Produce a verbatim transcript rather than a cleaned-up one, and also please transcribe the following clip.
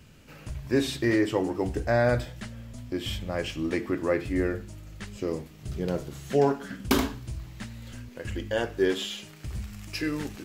This is what we're going to add, this nice liquid right here. So you have the fork, actually add this to